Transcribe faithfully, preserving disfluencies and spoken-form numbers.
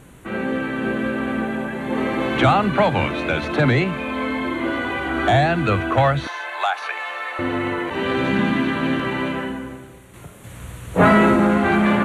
John Provost as Timmy, and of course, Lassie.